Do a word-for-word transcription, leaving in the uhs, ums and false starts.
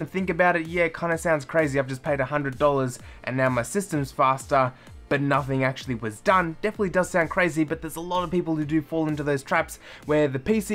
And think about it, yeah, it kind of sounds crazy. I've just paid one hundred dollars and now my system's faster, but nothing actually was done. Definitely does sound crazy, but there's a lot of people who do fall into those traps where the P C